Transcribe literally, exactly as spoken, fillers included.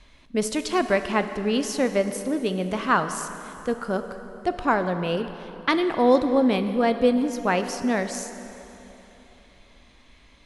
Mister Tebrick had three servants living in the house, the cook, the parlor maid, and an old woman who had been his wife's nurse.